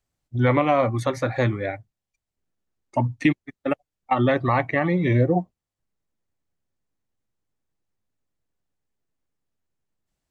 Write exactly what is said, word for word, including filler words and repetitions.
للأمانة مسلسل حلو يعني. طب في مسلسلات علقت معاك يعني غيره؟